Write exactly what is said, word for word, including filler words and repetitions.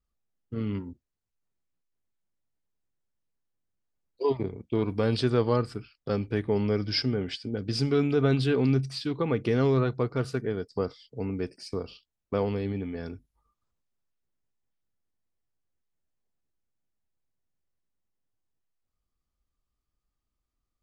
Hmm. Doğru, doğru. Bence de vardır. Ben pek onları düşünmemiştim. Ya bizim bölümde bence onun etkisi yok ama genel olarak bakarsak evet var. Onun bir etkisi var. Ben ona eminim yani.